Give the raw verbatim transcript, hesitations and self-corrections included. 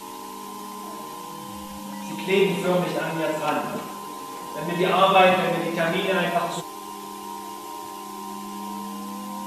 Sie kleben förmlich an mir dran. Wenn mir die Arbeit, wenn mir die Termine einfach zu